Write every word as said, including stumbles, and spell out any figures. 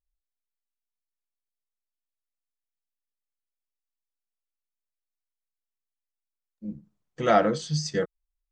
Claro, eso es cierto.